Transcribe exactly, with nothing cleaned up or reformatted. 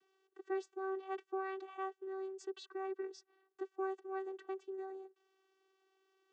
The first clone had four and a half million subscribers, the fourth more than twenty million.